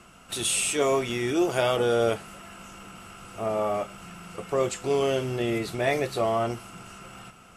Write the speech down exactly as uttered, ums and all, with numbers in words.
to show you how to uh, approach gluing these magnets on